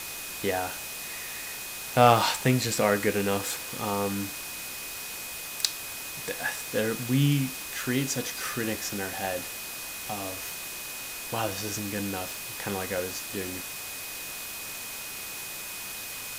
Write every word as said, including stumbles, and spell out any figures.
yeah, uh, things just are good enough. Um, there, we create such critics in our head of, wow, this isn't good enough, kind of like I was doing